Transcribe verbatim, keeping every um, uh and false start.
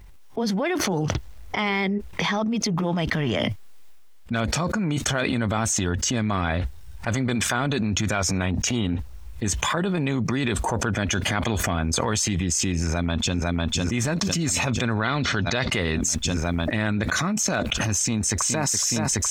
was wonderful and helped me to grow my career. Now, Telkom Mitra Inovasi, or T M I, having been founded in two thousand nineteen, is part of a new breed of corporate venture capital funds, or C V Cs, as I mentioned. As I mentioned, these entities have been around for decades, and the concept has seen success, success, success